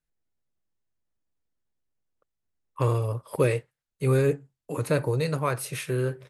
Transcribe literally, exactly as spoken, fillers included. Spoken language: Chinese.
呃，会，因为我在国内的话，其实